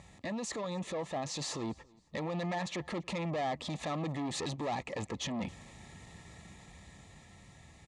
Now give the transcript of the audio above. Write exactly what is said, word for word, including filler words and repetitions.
And the scullion fell fast asleep, and when the master cook came back, he found the goose as black as the chimney.